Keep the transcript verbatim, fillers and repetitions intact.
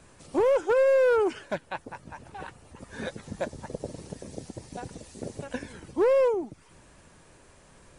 Woohoo! Woo!